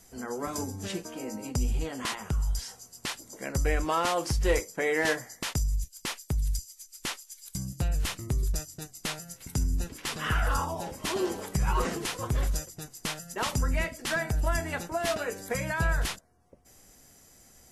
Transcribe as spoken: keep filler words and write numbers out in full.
and a roast chicken in your hen house. Gonna be a mild stick, Peter. Ow! Don't forget to drink plenty of fluids, Peter.